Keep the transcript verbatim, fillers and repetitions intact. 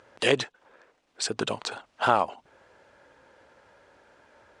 "Dead?" said the doctor. "How?"